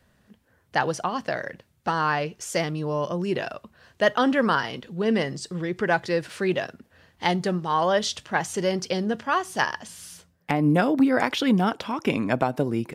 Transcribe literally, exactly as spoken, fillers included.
that was authored by Samuel Alito that undermined women's reproductive freedom and demolished precedent in the process. And no, we are actually not talking about the leak